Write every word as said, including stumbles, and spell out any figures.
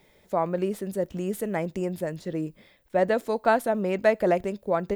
formally since at least the nineteenth century. Weather forecasts are made by collecting quantitative